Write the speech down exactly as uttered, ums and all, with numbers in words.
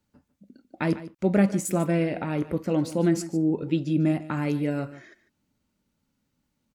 aj po Bratislave, aj po celom Slovensku vidíme aj